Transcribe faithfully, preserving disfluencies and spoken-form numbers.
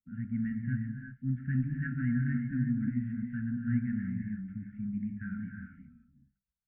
Regimentes und verlieh der Einheit symbolisch seinen eigenen Virtuti Militaris.